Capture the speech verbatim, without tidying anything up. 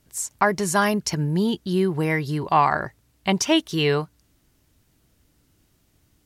are designed to meet you where you are and take you